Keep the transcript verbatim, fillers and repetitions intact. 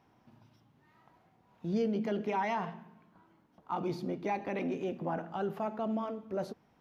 ये निकल के आया। अब इसमें क्या करेंगे, एक बार अल्फा का मान प्लस